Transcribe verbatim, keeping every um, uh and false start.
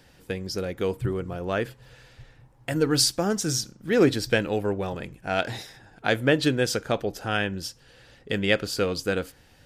things that I go through in my life. And the response has really just been overwhelming. Uh, I've mentioned this a couple times in the episodes that if